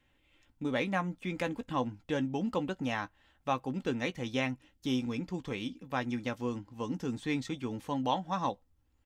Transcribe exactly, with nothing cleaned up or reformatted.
mười bảy năm chuyên canh quýt hồng trên bốn công đất nhà, và cũng từng ấy thời gian, chị Nguyễn Thu Thủy và nhiều nhà vườn vẫn thường xuyên sử dụng phân bón hóa học.